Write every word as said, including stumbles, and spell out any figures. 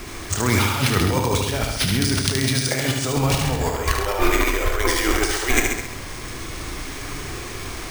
three hundred local chefs, music stages, and so much more. Club Media brings you his free